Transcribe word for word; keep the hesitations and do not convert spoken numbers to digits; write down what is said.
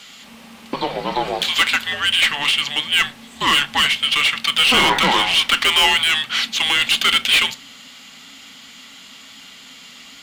Wiadomo, wiadomo. To tak jak mówiliśmy właśnie z Modniem, byłeś właśnie w czasie wtedy, że, byłem, tego, byłem. że te kanały, nie wiem, co mają cztery tysiące